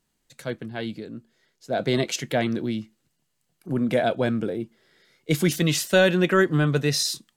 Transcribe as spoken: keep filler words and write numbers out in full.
to Copenhagen. So that'd be an extra game that we wouldn't get at Wembley. If we finish third in the group, remember this